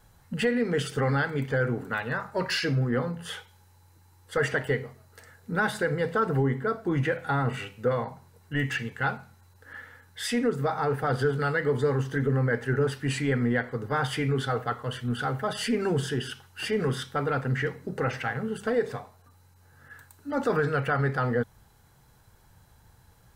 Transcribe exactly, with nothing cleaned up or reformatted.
Dzielimy stronami te równania, otrzymując coś takiego. Następnie ta dwójka pójdzie aż do licznika. Sinus dwa alfa ze znanego wzoru z trygonometrii rozpisujemy jako dwa sinus alfa cosinus alfa. Sinusy, sinus z kwadratem się upraszczają, zostaje to. No to wyznaczamy tangent.